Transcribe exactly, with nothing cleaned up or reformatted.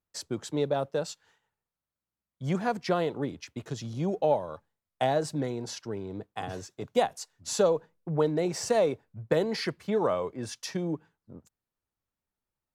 spooks me about this. You have giant reach because you are as mainstream as it gets. So when they say Ben Shapiro is too